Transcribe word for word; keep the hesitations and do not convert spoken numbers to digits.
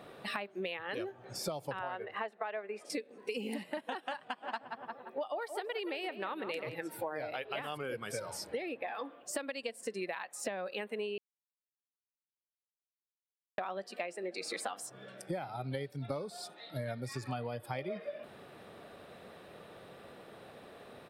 hype man. Yep. Self-appointed. Um, has brought over these two. The well, or somebody may have nominated him for yeah, it. I, yeah. I nominated myself. There you go. Somebody gets to do that. So Anthony, so I'll let you guys introduce yourselves. Yeah, I'm Nathan Bose, and this is my wife Heidi.